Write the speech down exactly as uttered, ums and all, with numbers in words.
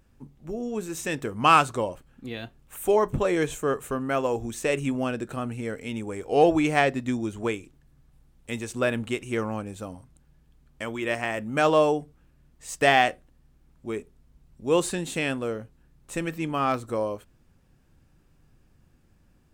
who was the center? Mozgov. Yeah. Four players for, for Melo who said he wanted to come here anyway. All we had to do was wait and just let him get here on his own. And we'd have had Melo, Stat, with Wilson Chandler, Timothy Mozgov,